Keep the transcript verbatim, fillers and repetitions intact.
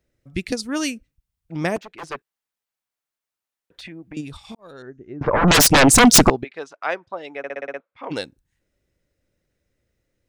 Because really, magic is a to be hard is almost nonsensical because I'm playing an opponent.